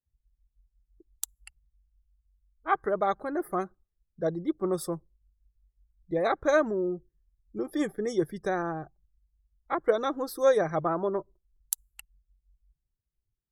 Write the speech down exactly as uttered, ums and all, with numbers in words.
Aprɛ baako ne fa da didipono so. Deɛ yɛapae mu no mfimfini yɛ fitaa. Aprɛ no ahosuo yɛ ahabammono.